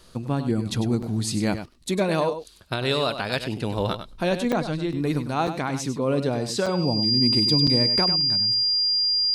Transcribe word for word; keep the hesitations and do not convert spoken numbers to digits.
種花養草嘅故事嘅。專家你好，啊你好啊，大家聽眾好啊。係啊，專家上次你同大家介紹過咧，就係雙黃連裏面其中嘅金銀。